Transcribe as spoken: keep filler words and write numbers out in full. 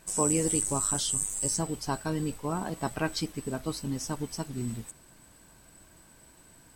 Poliedrikoa jaso, ezagutza akademikoa eta praxitik datozen ezagutzak bildu.